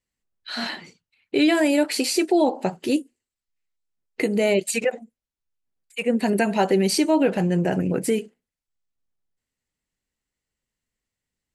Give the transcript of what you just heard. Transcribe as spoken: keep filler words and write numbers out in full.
하, 일 년에 일억씩 십오억 받기? 근데 지금, 지금 당장 받으면 십억을 받는다는 거지?